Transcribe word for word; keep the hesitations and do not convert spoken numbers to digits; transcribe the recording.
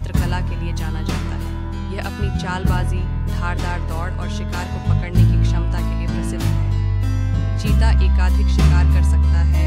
चित्रकला के लिए जाना जाता है। यह अपनी चालबाजी, धारदार दौड़ और शिकार को पकड़ने की क्षमता के लिए प्रसिद्ध है। चीता एकाधिक शिकार कर सकता है